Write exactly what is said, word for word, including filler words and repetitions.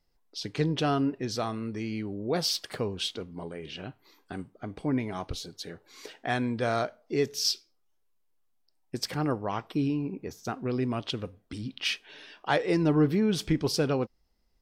Sekinjan is on the west coast of Malaysia. I'm I'm pointing opposites here, and uh, it's it's kind of rocky. It's not really much of a beach. I in the reviews, people said, "Oh,